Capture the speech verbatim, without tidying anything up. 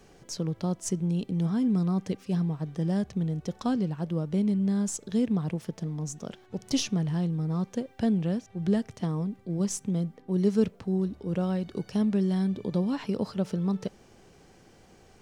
سلطات سيدني إنه هاي المناطق فيها معدلات من انتقال العدوى بين الناس غير معروفة المصدر، وبتشمل هاي المناطق بنريث وبلاك تاون وويست ميد وليفربول ورايد وكامبرلاند وضواحي أخرى في المنطقة.